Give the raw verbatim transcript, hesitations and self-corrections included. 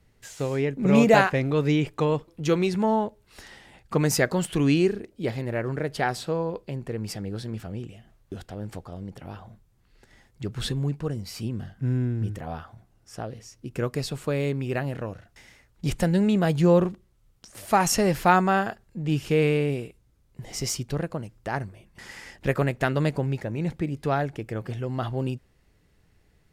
Soy el prota, Mira, tengo disco. Yo mismo comencé a construir y a generar un rechazo entre mis amigos y mi familia. Yo estaba enfocado en mi trabajo. Yo puse muy por encima mm. mi trabajo, ¿sabes? Y creo que eso fue mi gran error. Y estando en mi mayor fase de fama, dije, necesito reconectarme. Reconectándome con mi camino espiritual, que creo que es lo más bonito.